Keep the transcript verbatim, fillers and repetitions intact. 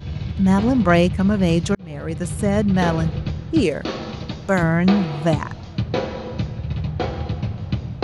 Madeline Bray come of age or marry the said Madeline. Here, burn that.